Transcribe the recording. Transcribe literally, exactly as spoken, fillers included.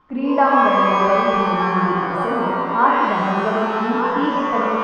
ಕ್ರೀಡಾಂಗಣದಲ್ಲಿ ಆಟದ ರಂಗವನ್ನು ಹೀಗೆ